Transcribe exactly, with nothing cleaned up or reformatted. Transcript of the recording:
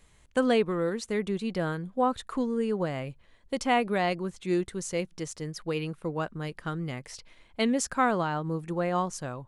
The laborers, their duty done, walked coolly away. The tag rag withdrew to a safe distance, waiting for what might come next, and Miss Carlyle moved away also.